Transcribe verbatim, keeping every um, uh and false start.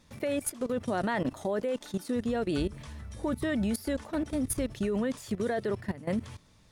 페이스북을 포함한 거대 기술 기업이 호주 뉴스 콘텐츠 비용을 지불하도록 하는